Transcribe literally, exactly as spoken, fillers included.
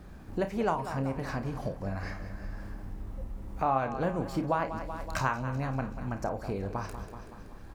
และพี่ลองครั้งนี้เป็นครั้งที่หกแล้วนะเออแล้วหนูคิดว่าอีกครั้งนึงเนี่ยมันมันจะโอเคหรือเปล่า